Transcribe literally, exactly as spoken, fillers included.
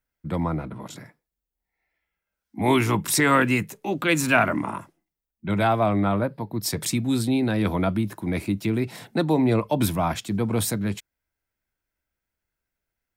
Doma na dvoře. Můžu přihodit úklid zdarma, dodával Nalle, pokud se příbuzní na jeho nabídku nechytili nebo měl obzvláště dobrosrdečný.